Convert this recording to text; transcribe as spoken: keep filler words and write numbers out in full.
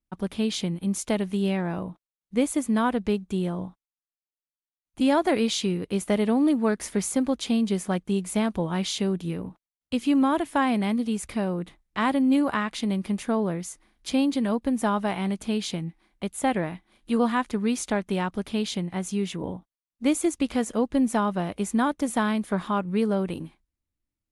application instead of the arrow. This is not a big deal. The other issue is that it only works for simple changes like the example I showed you. If you modify an entity's code, add a new action in controllers, change an OpenJava annotation, et cetera, you will have to restart the application as usual. This is because OpenJava is not designed for hot reloading.